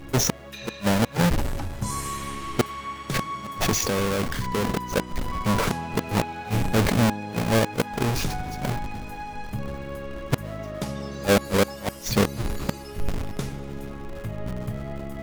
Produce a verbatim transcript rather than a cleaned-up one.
to stay like it's like like not at least so I don't know what else to